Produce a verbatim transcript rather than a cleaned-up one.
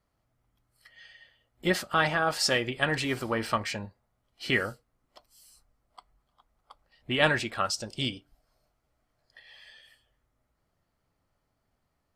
If I have, say, the energy of the wave function here, the energy constant, E,